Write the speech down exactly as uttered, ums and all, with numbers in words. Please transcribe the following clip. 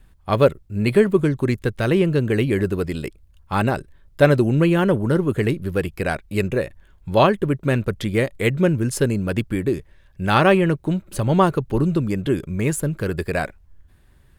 அவர் நிகழ்வுகள் குறித்த தலையங்கங்களை எழுதுவதில்லை, ஆனால் தனது உண்மையான உணர்வுகளை விவரிக்கிறார் என்ற வால்ட் விட்மேன் பற்றிய எட்மண்ட் வில்சனின் மதிப்பீடு நாராயணுக்கும் சமமாகப் பொருந்தும் என்று மேசன் கருதுகிறார்.